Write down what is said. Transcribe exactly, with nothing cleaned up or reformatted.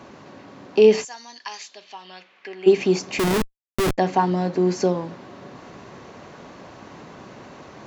If someone asked the farmer to leave his dream, would the farmer do so?